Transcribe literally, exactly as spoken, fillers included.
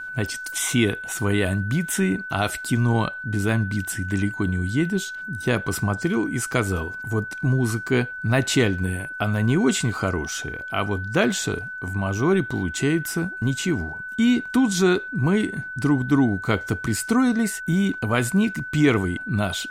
значит, все свои амбиции, а в кино без амбиций далеко не уедешь, я посмотрел и сказал, вот музыка начальная, она не очень хорошая, а вот дальше в мажоре получается ничего. И тут же мы друг к другу как-то пристроились, и возник первый наш